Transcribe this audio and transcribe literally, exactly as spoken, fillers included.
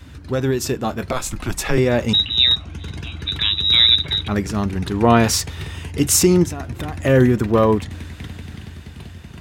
whether it's at like the Battle of Plataea in Alexander and Darius, it seems that that area of the world